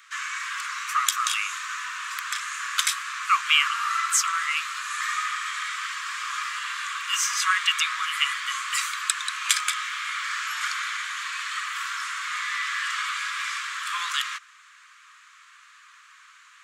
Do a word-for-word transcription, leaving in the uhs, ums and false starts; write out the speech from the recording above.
properly. Oh man, sorry. This is hard to do one-handed. Hold it.